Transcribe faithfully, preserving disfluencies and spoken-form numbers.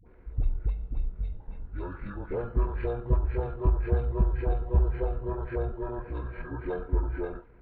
Shankar Shankar Shankar Shankar Shankar Shankar Shankar Shankar Shiv Shankar Shankar